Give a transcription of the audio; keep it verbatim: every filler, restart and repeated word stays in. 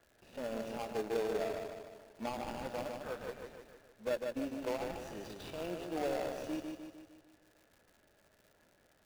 saying how they will uh, my eyes aren't perfect, but these glasses change the way I see